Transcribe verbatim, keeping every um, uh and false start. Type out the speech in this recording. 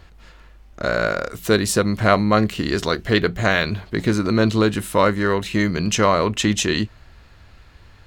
uh, thirty-seven pound monkey as like Peter Pan, because at the mental age of five-year-old human child, Chi-Chi,